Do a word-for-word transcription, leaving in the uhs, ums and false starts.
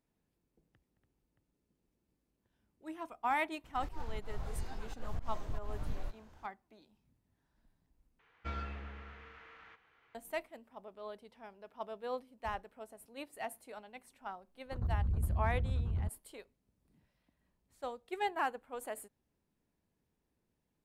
We have already calculated this conditional probability in part B. The second probability term, the probability that the process leaves S two on the next trial, given that it's already in S two. So given that the process is